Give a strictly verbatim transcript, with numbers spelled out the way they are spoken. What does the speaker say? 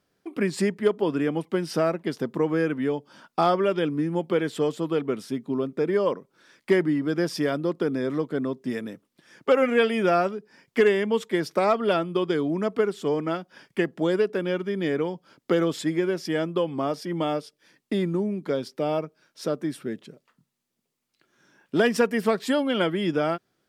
En principio podríamos pensar que este proverbio habla del mismo perezoso del versículo anterior, que vive deseando tener lo que no tiene. Pero en realidad creemos que está hablando de una persona que puede tener dinero, pero sigue deseando más y más y nunca estar satisfecha. La insatisfacción en la vida